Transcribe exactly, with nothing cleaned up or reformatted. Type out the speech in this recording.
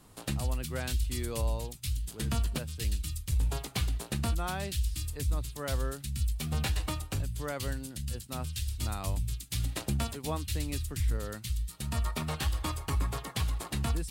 I want to grant you all with His blessing. Tonight is not forever, and forever is not now. But one thing is for sure. This